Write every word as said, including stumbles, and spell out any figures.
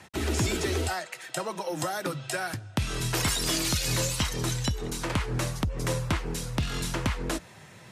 C J Ack, now I gotta ride or die.